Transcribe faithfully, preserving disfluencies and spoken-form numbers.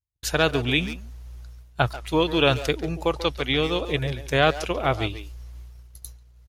Al regresar a Dublín, actuó durante un corto período en el Teatro Abbey.